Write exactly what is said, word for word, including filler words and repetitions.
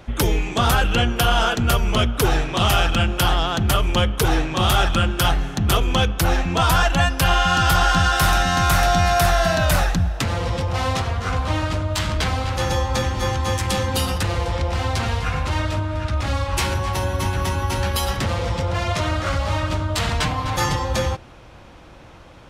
ಕುಮಾರಣ್ಣ ನಮ್ಮ ಕುಮಾರಣ್ಣ ನಮ್ಮ ಕುಮಾರಣ್ಣ ನಮ್ಮ ಕುಮಾರಣ್ಣ